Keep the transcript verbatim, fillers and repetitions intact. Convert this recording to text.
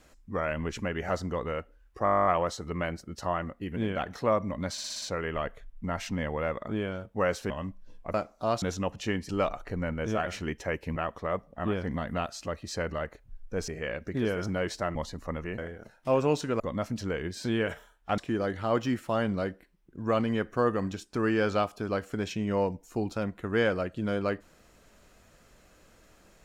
Graham, which maybe hasn't got the prowess of the men's at the time, even yeah. in that club, not necessarily like nationally or whatever. Yeah. Whereas Finn, there's an opportunity to luck, and then there's yeah. actually taking out club, and yeah. I think like that's like you said, like there's it here because yeah. there's no stand what's in front of you. Yeah, yeah. I was also gonna got nothing to lose. Yeah. And like, how do you find like running your program just three years after like finishing your full time career? Like you know, like